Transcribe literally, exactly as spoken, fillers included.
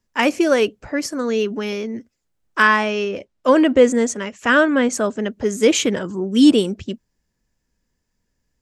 I feel like personally when I owned a business and I found myself in a position of leading people